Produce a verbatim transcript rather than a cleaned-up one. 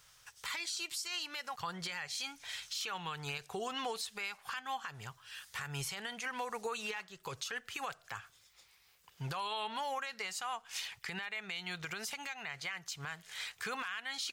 팔십 세임에도 건재하신 시어머니의 고운 모습에 환호하며 밤이 새는 줄 모르고 이야기꽃을 피웠다. 너무 오래돼서 그날의 메뉴들은 생각나지 않지만 그 많은 식